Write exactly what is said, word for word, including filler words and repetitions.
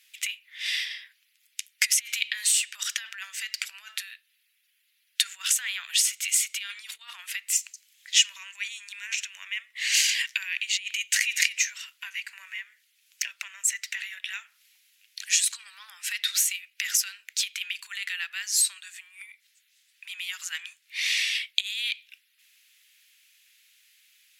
que c'était insupportable en fait pour moi de, de voir ça. Et c'était, c'était un miroir en fait. Je me renvoyais une image de moi-même euh, et j'ai été très très dure avec moi-même euh, pendant cette période-là, jusqu'au moment en fait où ces personnes qui étaient mes collègues à la base sont devenues mes meilleurs amis. Et